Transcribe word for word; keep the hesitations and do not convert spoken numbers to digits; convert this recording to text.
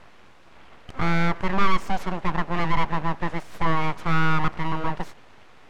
Uh, per me sì, sono proprio quello della propria professione, cioè la prendo molto